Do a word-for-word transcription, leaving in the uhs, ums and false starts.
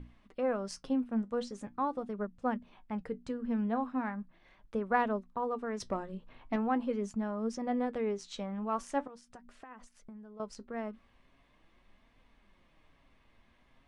Arrows came from the bushes, and although they were blunt and could do him no harm, they rattled all over his body, and one hit his nose and another his chin, while several stuck fast in the loaves of bread.